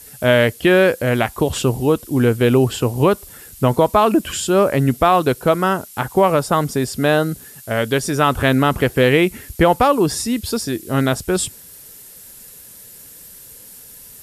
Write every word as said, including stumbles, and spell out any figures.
euh, que euh, la course sur route ou le vélo sur route. Donc, on parle de tout ça. Elle nous parle de comment, à quoi ressemblent ses semaines, euh, de ses entraînements préférés. Puis on parle aussi, puis ça, c'est un aspect